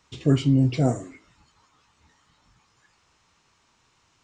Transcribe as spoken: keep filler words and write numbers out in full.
person in town.